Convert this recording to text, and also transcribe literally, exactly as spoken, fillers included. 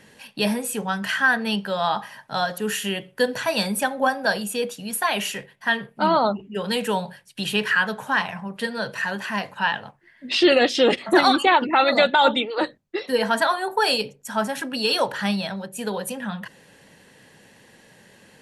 也很喜欢看那个呃，就是跟攀岩相关的一些体育赛事，它里哦，有那种比谁爬得快，然后真的爬得太快了，是的，是的，好像奥运一下子他们就会到顶了。对，好像奥运会好像是不是也有攀岩？我记得我经常看。